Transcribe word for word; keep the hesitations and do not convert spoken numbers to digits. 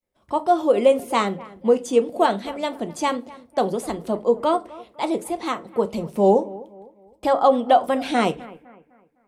Có cơ hội lên sàn mới chiếm khoảng hai mươi lăm phần trăm tổng số sản phẩm ô cốp đã được xếp hạng của thành phố. Theo ông Đậu Văn Hải,